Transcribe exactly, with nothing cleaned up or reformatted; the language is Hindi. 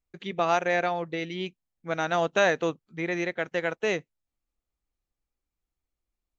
क्योंकि बाहर रह रहा हूँ, डेली बनाना होता है, तो धीरे धीरे करते करते